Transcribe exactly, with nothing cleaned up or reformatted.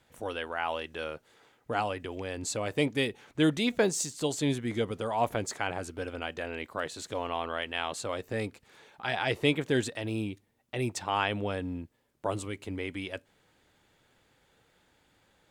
before they rallied to rallied to win. So I think that their defense still seems to be good, but their offense kind of has a bit of an identity crisis going on right now. So I think I, I think if there's any any time when Brunswick can maybe at